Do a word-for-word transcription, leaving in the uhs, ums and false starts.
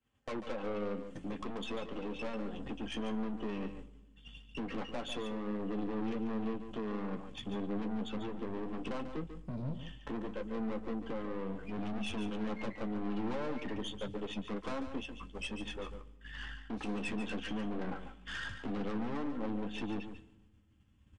pautas de, de cómo se va a procesar institucionalmente el traspaso del gobierno electo, del gobierno saliente del gobierno entrante. Uh-huh. Creo que también da cuenta del inicio de una nueva etapa de movilidad, y creo que eso también es importante. Ya se hizo inclinaciones al final de la, de la reunión. Hay una serie